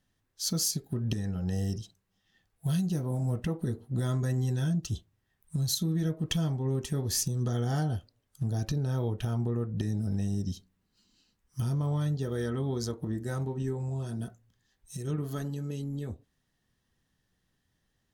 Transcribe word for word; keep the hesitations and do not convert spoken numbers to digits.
so si kudda eno n'eri. Wanjaba omuto kwe kugamba nnyina nti, onsuubira kutambula otya obusimbalaala ng'ate naawe otambula odda eno n'eri. Maama Wanjaba yalowooza ku bigambo by'omwana era oluvannyuma ennyo